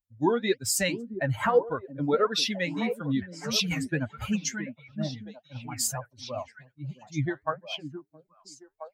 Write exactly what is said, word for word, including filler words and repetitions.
worthy of the saints, and help her in whatever she may need from you. For she has been a patron of men and of myself as well. Do you hear partnership?